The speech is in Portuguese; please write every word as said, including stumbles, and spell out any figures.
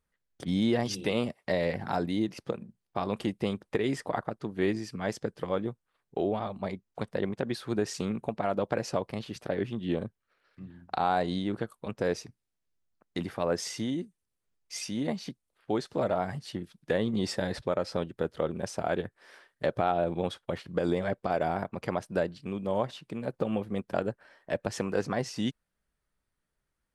Que a gente E tem é, ali, eles plan- falam que tem três, quatro, quatro vezes mais petróleo, ou uma, uma quantidade muito absurda assim, comparada ao pré-sal que a gente extrai hoje em dia, né? hum, Aí o que é que acontece? Ele fala, se, se a gente for explorar, a gente der início à exploração de petróleo nessa área, é para, vamos supor, acho que Belém vai parar, que é uma cidade no norte, que não é tão movimentada, é para ser uma das mais ricas